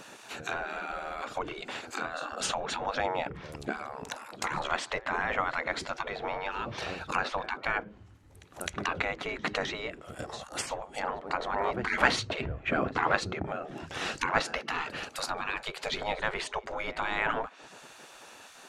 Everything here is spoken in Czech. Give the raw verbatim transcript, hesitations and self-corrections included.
chodí. Jsou samozřejmě transvestité, že, tak jak jste tady zmínila, ale jsou také také ti, kteří jsou jenom takzvaní travesti, že jo, travesti, travestité, to znamená ti, kteří někde vystupují, to je jenom